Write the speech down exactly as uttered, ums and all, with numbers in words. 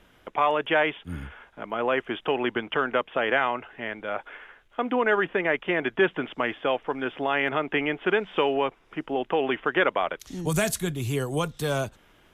apologize. Mm. Uh, my life has totally been turned upside down, and uh, I'm doing everything I can to distance myself from this lion hunting incident, so uh, people will totally forget about it. Well, that's good to hear. What uh,